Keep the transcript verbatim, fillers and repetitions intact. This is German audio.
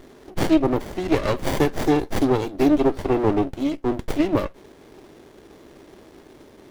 Es gäbe noch viele Aufsätze zur Dendrochronologie und Klima.